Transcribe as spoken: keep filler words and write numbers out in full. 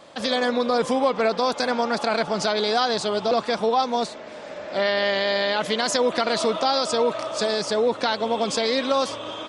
Fácil en el mundo del fútbol, pero todos tenemos nuestras responsabilidades, sobre todo los que jugamos. Eh, al final se buscan resultados, se, bus se, se busca cómo conseguirlos.